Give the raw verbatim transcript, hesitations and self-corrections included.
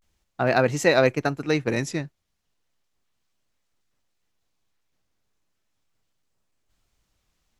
A ver, a ver si se, a ver qué tanto es la diferencia.